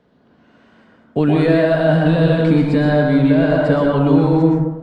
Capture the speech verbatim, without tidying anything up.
قل يا أهل الكتاب لا تغلوا